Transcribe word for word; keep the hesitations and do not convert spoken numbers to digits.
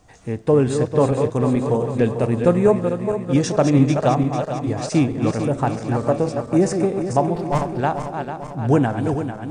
Eh, todo el sector económico del territorio, y eso también indica, y así lo reflejan los datos, y es que vamos a la buena vida.